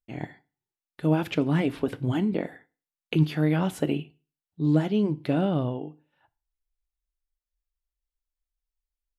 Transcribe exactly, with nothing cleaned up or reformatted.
there. Go after life with wonder and curiosity, letting go